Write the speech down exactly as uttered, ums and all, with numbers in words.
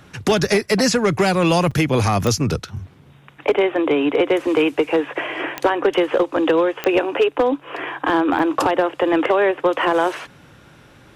But it, it is a regret a lot of people have, isn't it? It is indeed. It is indeed, because languages open doors for young people, um, and quite often employers will tell us